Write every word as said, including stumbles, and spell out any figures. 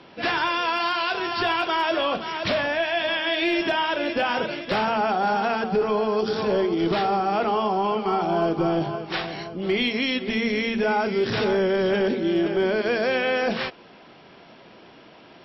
در جمل و حیدر در بدر و خیبر آمده میدید از خیمه